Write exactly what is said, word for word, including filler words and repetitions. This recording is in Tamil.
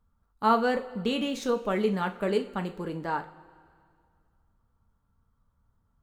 அவர் டிடி ஷோ பள்ளி நாட்களில் பணிபுரிந்தார்.